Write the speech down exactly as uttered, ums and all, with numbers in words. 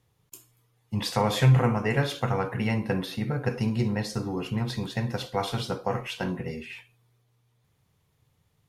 Instal·lacions ramaderes per a la cria intensiva que tinguin més de dues mil cinc-centes places de porcs d'engreix.